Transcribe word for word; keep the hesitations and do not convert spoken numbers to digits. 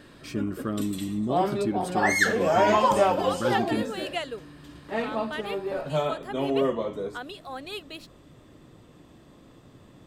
From the multitude of stories that Don't worry about this.